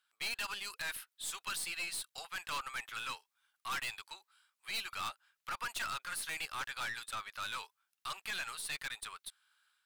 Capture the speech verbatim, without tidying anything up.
B W F super series open టోర్నమెంట్లలో ఆడేందుకు వీలుగా ప్రపంచ అగ్రశ్రేణి ఆటగాళ్లు జాబితాలో అంకెలను సేకరించవచ్చు.